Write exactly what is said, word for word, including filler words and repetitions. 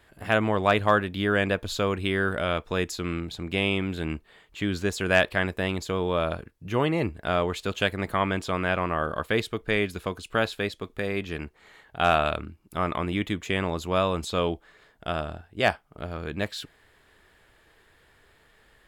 had a more lighthearted year-end episode here, uh, played some some games and choose this or that kind of thing. And so uh, join in. Uh, we're still checking the comments on that on our, our Facebook page, the Focus Press Facebook page, and um, on, on the YouTube channel as well. And so, uh, yeah, uh, next...